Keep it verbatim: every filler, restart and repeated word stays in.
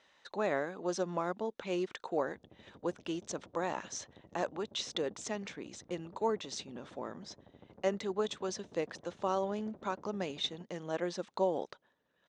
Square was a marble-paved court with gates of brass, at which stood sentries in gorgeous uniforms, and to which was affixed the following proclamation in letters of gold.